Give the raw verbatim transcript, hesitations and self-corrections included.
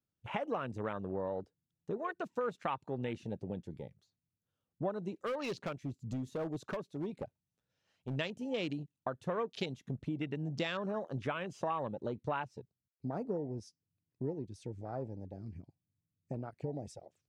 headlines around the world, they weren't the first tropical nation at the Winter Games. One of the earliest countries to do so was Costa Rica. In nineteen eighty, Arturo Kinch competed in the downhill and giant slalom at Lake Placid. My goal was really to survive in the downhill and not kill myself.